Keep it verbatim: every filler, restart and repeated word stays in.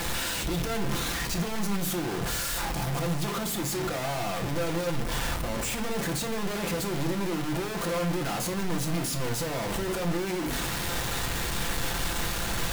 일단 지동원 선수 과연 이적할 수 있을까? 왜냐하면 어, 최근에 교체 명단에 계속 이름을 올리고 그라운드에 나서는 모습이 있으면서 프로 감독이